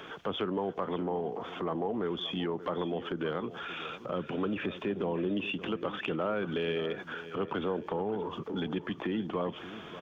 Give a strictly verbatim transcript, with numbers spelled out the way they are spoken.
pas seulement au Parlement flamand, mais aussi au Parlement fédéral, euh, pour manifester dans l'hémicycle, parce que là, les représentants, les députés, ils doivent